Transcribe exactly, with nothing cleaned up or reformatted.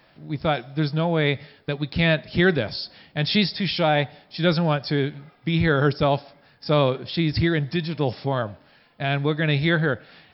We thought, there's no way that we can't hear this. And she's too shy. She doesn't want to be here herself. So she's here in digital form. And we're going to hear her.